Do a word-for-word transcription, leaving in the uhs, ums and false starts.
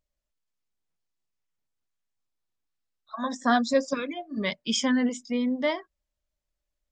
Ama sana bir şey söyleyeyim mi? İş analistliğinde